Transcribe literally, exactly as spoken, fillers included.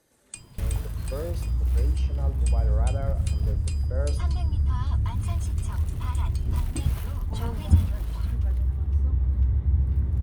The first operational mobile radar under the first 삼백 미터 안산시청 파란 방면으로 좌회전.